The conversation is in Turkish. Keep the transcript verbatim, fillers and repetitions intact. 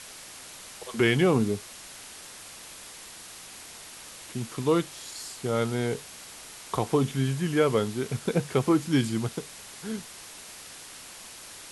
Onu beğeniyor muydun? Pink Floyd yani kafa ütüleyici değil ya bence. Kafa ütüleyiciyim.